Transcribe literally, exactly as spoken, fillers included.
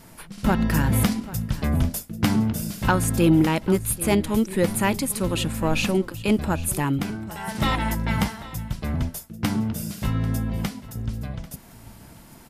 Podcast aus dem Leibniz-Zentrum für zeithistorische Forschung in Potsdam.